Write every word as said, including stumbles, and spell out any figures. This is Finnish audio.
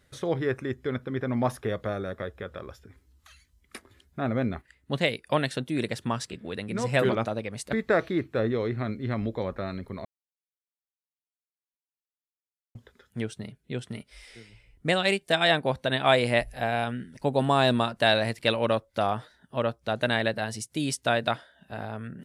ohjeet liittyen, että miten on maskeja päällä ja kaikkea tällaista. Näillä mennään. Mutta hei, onneksi on tyylikäs maski kuitenkin, no, niin se helpottaa kyllä tekemistä. Pitää kiittää, joo, ihan, ihan mukava tämä. Niin kun... Just niin, just niin. Kyllä. Meillä on erittäin ajankohtainen aihe. Ähm, koko maailma tällä hetkellä odottaa. odottaa. Tänään eletään siis tiistaita. Ähm,